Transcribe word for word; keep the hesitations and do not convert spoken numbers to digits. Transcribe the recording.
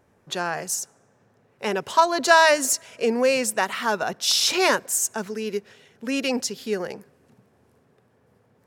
apologize. And apologize in ways that have a chance of lead, leading to healing.